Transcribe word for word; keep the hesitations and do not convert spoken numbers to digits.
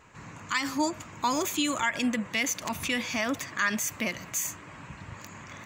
I hope all of you are in the best of your health and spirits.